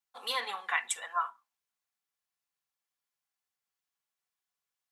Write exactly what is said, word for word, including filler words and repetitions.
面那种感觉呢？